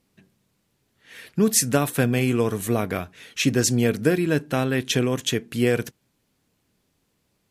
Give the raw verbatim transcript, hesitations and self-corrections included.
Nu-ți da femeilor vlaga și dezmierdările tale celor ce pierd